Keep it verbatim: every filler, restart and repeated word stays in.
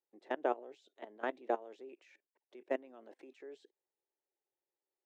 ten dollars and ninety dollars each, depending on the features